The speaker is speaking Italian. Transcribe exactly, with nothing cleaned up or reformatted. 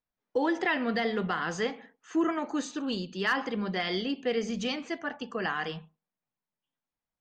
Oltre al modello base, furono costruiti altri modelli per esigenze particolari.